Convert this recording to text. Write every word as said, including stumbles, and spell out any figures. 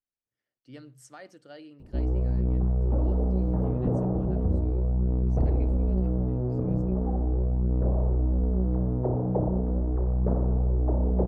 Die haben zwei zu drei gegen die Kreisliga-Agenten verloren, die, die wir letzte Woche dann noch so ein bisschen angefeuert haben.